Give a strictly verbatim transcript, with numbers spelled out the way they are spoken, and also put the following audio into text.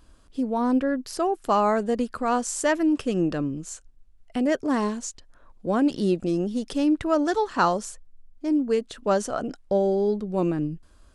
He wandered so far that he crossed seven kingdoms, and at last one evening he came to a little house in which was an old woman.